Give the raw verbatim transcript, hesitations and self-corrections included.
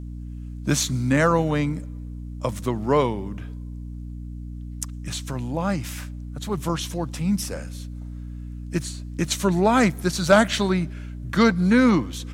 This narrowing of the road is for life. That's what verse fourteen says. It's, it's for life. This is actually good news.